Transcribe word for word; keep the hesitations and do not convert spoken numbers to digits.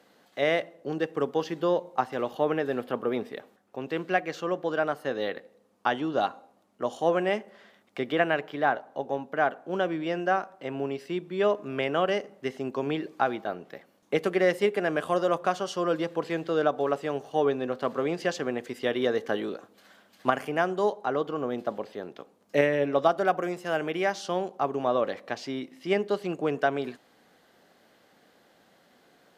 es un despropósito hacia los jóvenes de nuestra provincia. Contempla que solo podrán acceder a ayuda los jóvenes que quieran alquilar o comprar una vivienda en municipios menores de cinco mil habitantes. Esto quiere decir que en el mejor de los casos solo el diez por ciento de la población joven de nuestra provincia se beneficiaría de esta ayuda, marginando al otro noventa por ciento. Eh, los datos de la provincia de Almería son abrumadores, casi ciento cincuenta mil